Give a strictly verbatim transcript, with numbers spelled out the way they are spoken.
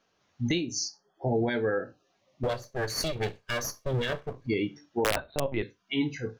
This, however, was perceived as inappropriate for a Soviet enterprise.